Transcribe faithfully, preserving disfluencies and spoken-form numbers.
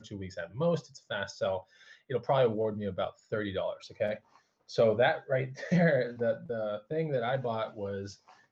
two weeks at most. It's a fast sell. It'll probably award me about thirty dollars, okay? So that right there, the, the thing that I bought was